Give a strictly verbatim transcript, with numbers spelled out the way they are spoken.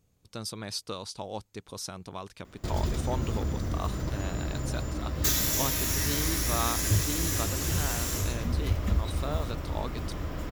Den som är störst har åttio procent av allt kapital i fondrobotar eh, et cetera. Och att driva, driva den här eh, typen av företag